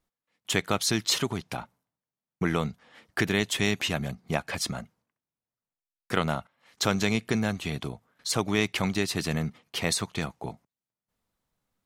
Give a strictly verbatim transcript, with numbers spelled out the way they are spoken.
죗값을 치르고 있다. 물론 그들의 죄에 비하면 약하지만. 그러나 전쟁이 끝난 뒤에도 서구의 경제 제재는 계속되었고